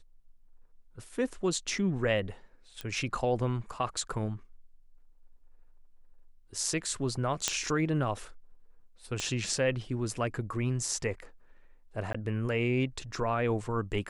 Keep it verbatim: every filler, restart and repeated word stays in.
The fifth was too red, so she called him Coxcomb. The sixth was not straight enough, so she said he was like a green stick that had been laid to dry over a baker's